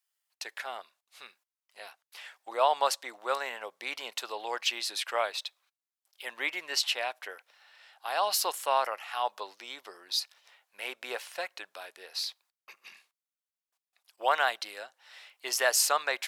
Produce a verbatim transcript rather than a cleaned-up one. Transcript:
to come. Hmm. Yeah. We all must be willing and obedient to the Lord Jesus Christ. In reading this chapter, I also thought on how believers may be affected by this. One idea is that some may